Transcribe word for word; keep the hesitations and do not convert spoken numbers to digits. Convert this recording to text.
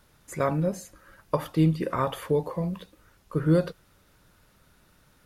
Das Landes, auf dem die Art vorkommt, gehört